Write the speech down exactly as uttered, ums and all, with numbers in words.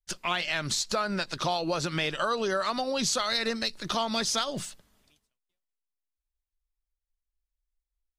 I am stunned that the call wasn't made earlier. I'm only sorry I didn't make the call myself.